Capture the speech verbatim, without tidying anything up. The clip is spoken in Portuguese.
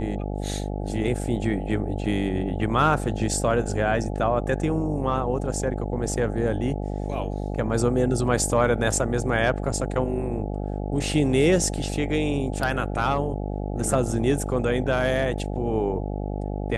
de enfim, de, de, de, de máfia, de histórias reais e tal. Até tem uma outra série que eu comecei a ver ali. Qual? Que é mais ou menos uma história nessa mesma época, só que é um, um chinês que chega em Chinatown, nos Estados Unidos, quando ainda é, tipo... tem